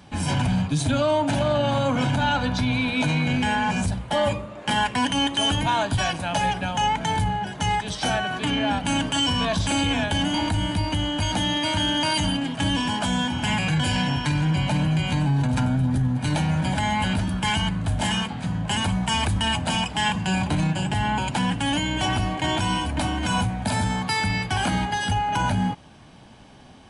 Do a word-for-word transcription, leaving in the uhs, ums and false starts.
There's no more apologies. Oh, don't apologize now, big no. Just trying to figure out the best you can.